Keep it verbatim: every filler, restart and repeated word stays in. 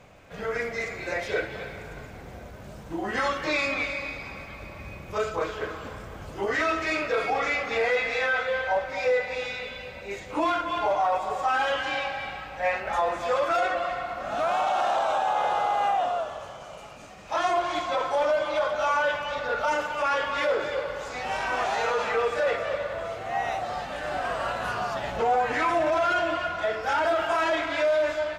During the election, do you think, first question, do you think the bullying behavior of P A P is good for our society and our children? No! How is the quality of life in the last five years since two thousand six? Do you want another five years